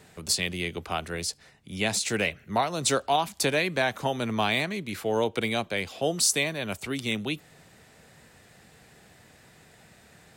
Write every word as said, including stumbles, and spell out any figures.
of the San Diego Padres yesterday. Marlins are off today back home in Miami before opening up a homestand and a three-game week